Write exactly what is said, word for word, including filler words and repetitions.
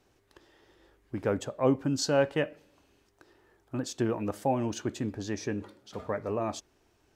We go to open circuit, and let's do it on the final switching position. Let's operate the last.